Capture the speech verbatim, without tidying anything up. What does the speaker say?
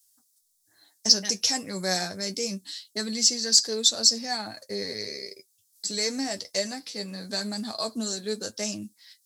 Altså, ja. Det kan jo være, være ideen. Jeg vil lige sige, der skrives også her, øh, glemme at anerkende, hvad man har opnået i løbet af dagen.